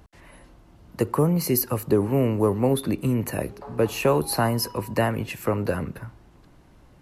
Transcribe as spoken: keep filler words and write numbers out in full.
The cornices of the room were mostly intact, but showed signs of damage from damp.